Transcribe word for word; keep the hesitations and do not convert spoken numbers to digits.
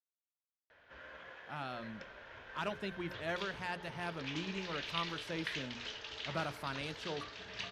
Um, I don't think we've ever had to have a meeting or a conversation about a financial